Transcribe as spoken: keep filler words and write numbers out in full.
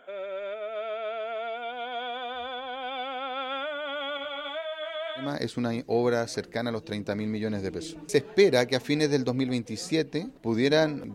Es una obra cercana a los treinta mil millones de pesos. Se espera que a fines del dos mil veintisiete pudieran